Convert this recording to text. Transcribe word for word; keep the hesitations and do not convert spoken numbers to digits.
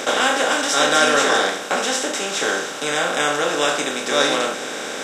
I'm, I'm just a uh, teacher. I'm just a teacher, you know, and I'm really lucky to be doing well, what I'm